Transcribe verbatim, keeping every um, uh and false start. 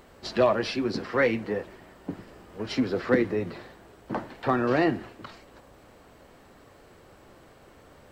His daughter, she was afraid, uh, well, she was afraid they'd turn her in.